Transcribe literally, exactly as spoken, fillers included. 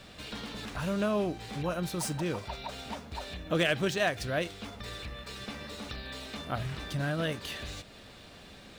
I don't know what I'm supposed to do. Okay, I push X, right? Alright, can I like...